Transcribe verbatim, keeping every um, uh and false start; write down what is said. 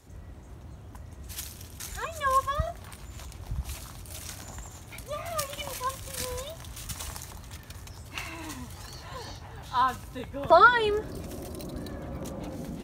Hi, Nova. Yeah, are you gonna come to me? Obstacle. Climb.